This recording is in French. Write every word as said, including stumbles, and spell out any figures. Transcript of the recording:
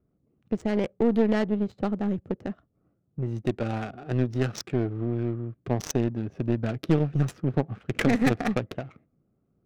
que ça allait au-delà de l'histoire d'Harry Potter. N'hésitez pas à nous dire ce que vous pensez de ce débat qui revient souvent à Fréquence neuf trois quarts.